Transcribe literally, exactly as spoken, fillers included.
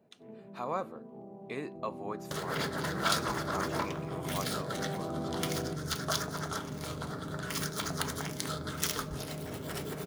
However, it avoids flying while